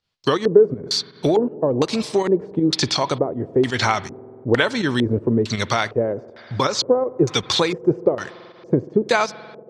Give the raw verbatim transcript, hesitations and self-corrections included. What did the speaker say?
grow your business, or are looking for an excuse to talk about your favorite hobby. Whatever your reason for making a podcast, Buzzsprout is the place to start. Since two thousand